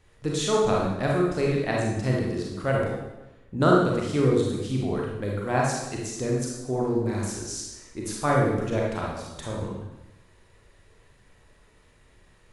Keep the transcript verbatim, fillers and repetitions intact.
That Chopin ever played it as intended is incredible. None but the heroes of the keyboard may grasp its dense chordal masses, its fiery projectiles of tone.